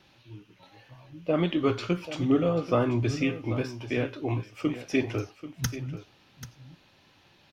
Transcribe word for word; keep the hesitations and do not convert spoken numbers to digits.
Damit übertrifft Müller seinen bisherigen Bestwert um fünf Zehntel.